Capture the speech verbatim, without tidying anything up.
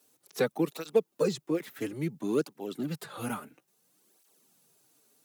ژےٚ کوٚرتھس بہٕ پٔزۍ پٲٹھۍ فلمی بٲتھ بوزنٲوتھ حٲران۔